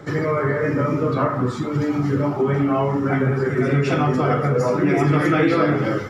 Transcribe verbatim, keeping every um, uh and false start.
In terms of not misusing, you know, going out and there is a restriction also happens.